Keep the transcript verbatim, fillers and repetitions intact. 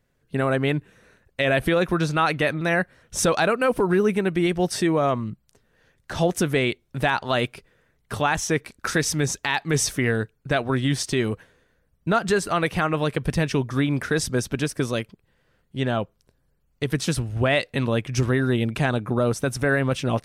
You know what I mean? And I feel like we're just not getting there. So I don't know if we're really going to be able to um, cultivate that like classic Christmas atmosphere that we're used to. Not just on account of like a potential green Christmas, but just because like, you know, if it's just wet and like dreary and kind of gross, that's very much an al-